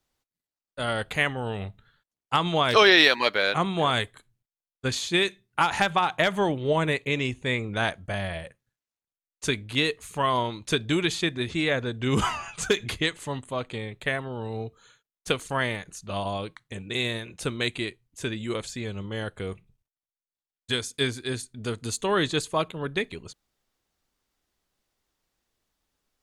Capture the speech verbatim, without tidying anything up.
uh, Cameroon. I'm like, oh yeah, yeah, my bad. I'm yeah. like, the shit. I, have I ever wanted anything that bad to get from to do the shit that he had to do to get from fucking Cameroon to France, dog, and then to make it to the U F C in America? Just is is the the story is just fucking ridiculous.